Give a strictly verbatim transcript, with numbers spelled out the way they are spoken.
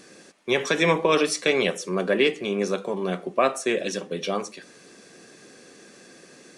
Необходимо положить конец многолетней незаконной оккупации азербайджанских